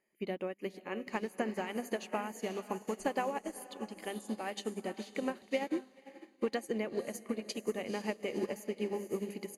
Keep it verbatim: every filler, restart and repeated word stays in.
wieder deutlich an. Kann es dann sein, dass der Spaß ja nur von kurzer Dauer ist und die Grenzen bald schon wieder dicht gemacht werden? Wird das in der U S-Politik oder innerhalb der U S-Regierung irgendwie diskutiert?